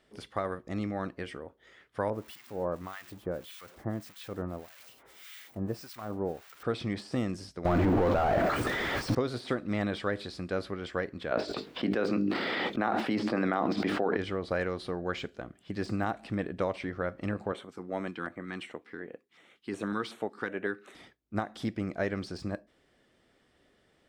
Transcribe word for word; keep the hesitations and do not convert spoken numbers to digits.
this proverb anymore in Israel, for all the people are mine to judge, both parents and children alike. And this is my rule. The person who sins is the one who will die. Suppose a certain man is righteous and does what is right and just. He does not feast in the mountains before Israel's idols or worship them. He does not commit adultery or have intercourse with a woman during her menstrual period. He is a merciful creditor, not keeping items as net